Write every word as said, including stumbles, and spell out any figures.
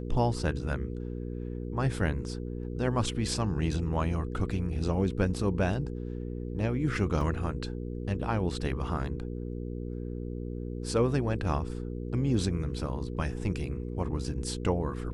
Paul said to them, "My friends, there must be some reason why your cooking has always been so bad. Now you shall go and hunt, and I will stay behind." So they went off, amusing themselves by thinking what was in store for